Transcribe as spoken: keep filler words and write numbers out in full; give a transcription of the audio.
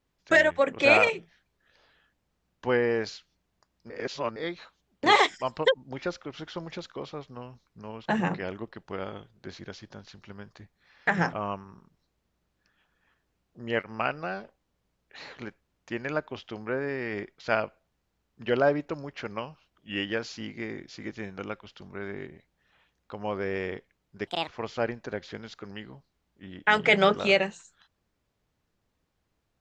¿Pero Sí, por o sea, qué? pues eh, son, eh, pues van por muchas cosas, son muchas cosas, ¿no? No es como Ajá, que algo que pueda decir así tan simplemente. ajá. Am, Mi hermana le tiene la costumbre de, o sea, yo la evito mucho, ¿no? Y ella sigue, sigue teniendo la costumbre de, como de, de querer forzar interacciones conmigo. Y, y Aunque yo no no la, quieras.